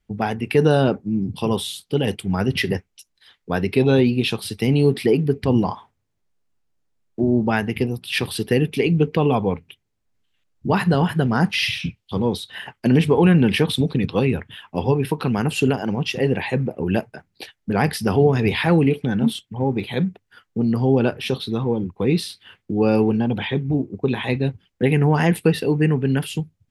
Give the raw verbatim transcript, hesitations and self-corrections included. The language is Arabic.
وبعد كده م، خلاص طلعت وما عادتش جت. وبعد كده يجي شخص تاني وتلاقيك بتطلع، وبعد كده شخص تالت تلاقيك بتطلع برضه. واحدة واحدة ما عادش خلاص. أنا مش بقول إن الشخص ممكن يتغير أو هو بيفكر مع نفسه لا أنا ما عادش قادر أحب أو لا. بالعكس، ده هو بيحاول يقنع نفسه إن هو بيحب، وإن هو لا الشخص ده هو الكويس، و... وإن أنا بحبه وكل حاجة. لكن هو عارف كويس أوي بينه وبين نفسه